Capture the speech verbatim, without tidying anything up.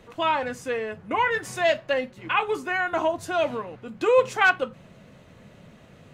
replied and said, Norton said thank you. I was there in the hotel room. The dude tried to